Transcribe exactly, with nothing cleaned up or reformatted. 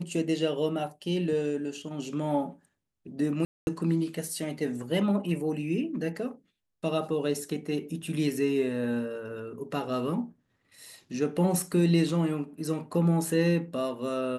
tu as déjà remarqué le, le changement de moyen de communication était vraiment évolué, d'accord, par rapport à ce qui était utilisé euh, auparavant. Je pense que les gens ils ont, ils ont commencé par, euh,